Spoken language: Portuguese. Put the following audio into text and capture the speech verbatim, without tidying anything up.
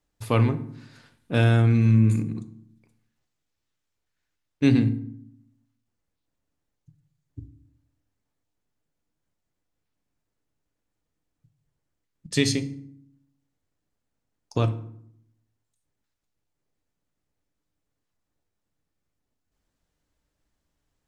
forma. Ahm, uhum, sim, sim, claro.